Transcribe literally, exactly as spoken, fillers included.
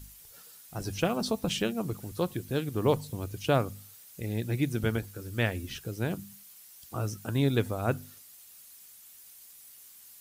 אז אפשר לעשות את השיר גם בקבוצות יותר גדולות, זאת אומרת אפשר, נגיד זה באמת כזה מאה איש כזה, אז אני לבד,